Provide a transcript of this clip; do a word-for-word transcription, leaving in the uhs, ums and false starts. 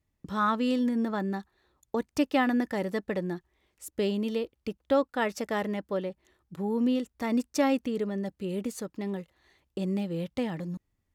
ഭാവിയിൽ നിന്ന് വന്ന, ഒറ്റയ്ക്കാണെന്ന് കരുതപ്പെടുന്ന, സ്പെയിനിലെ ടിക്ടോക്ക് കാഴ്ചക്കാരനെപ്പോലെ ഭൂമിയിൽ തനിച്ചായിത്തീരുമെന്ന പേടിസ്വപ്നങ്ങൾ എന്നെ വേട്ടയാടുന്നു.